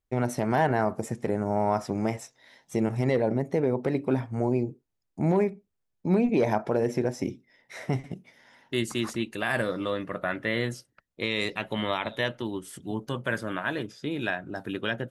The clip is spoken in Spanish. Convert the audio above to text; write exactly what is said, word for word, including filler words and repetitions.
una semana o que se estrenó hace un mes, sino generalmente veo películas muy, muy, muy viejas, por decirlo así. Sí, sí, sí, claro. Lo importante es eh, acomodarte a tus gustos personales. Sí, la, las películas que